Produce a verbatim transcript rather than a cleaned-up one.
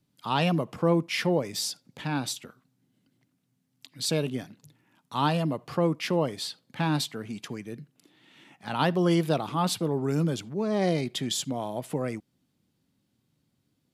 I am a pro-choice pastor. Let me say it again. I am a pro-choice pastor, he tweeted, and I believe that a hospital room is way too small for a